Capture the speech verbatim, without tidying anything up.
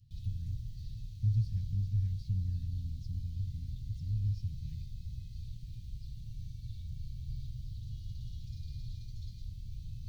that just happens to have some weird elements involved in it. It's obvious that, like,